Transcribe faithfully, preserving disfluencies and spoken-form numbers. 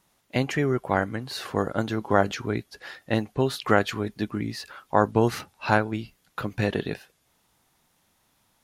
Entry requirements for undergraduate and postgraduate degrees are both highly competitive.